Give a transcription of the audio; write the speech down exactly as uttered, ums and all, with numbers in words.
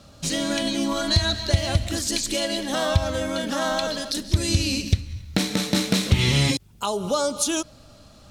Is there anyone out there? 'Cause it's getting harder and harder to breathe. I want to